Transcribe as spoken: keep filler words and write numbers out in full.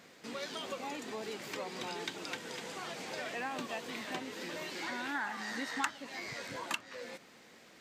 I bought it from uh, around thirteen countries. Ah, this market.